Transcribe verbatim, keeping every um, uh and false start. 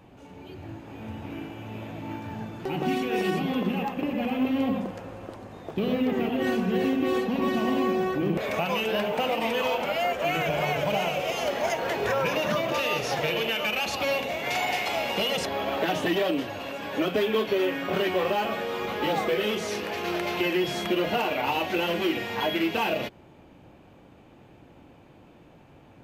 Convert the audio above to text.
Así que nos vamos ya preparando todos los salones de equipo, por favor. También Gonzalo Romero, de Deportes, Begoña Carrasco, todos. Castellón, no tengo que recordar que os tenéis que destrozar, a aplaudir, a gritar.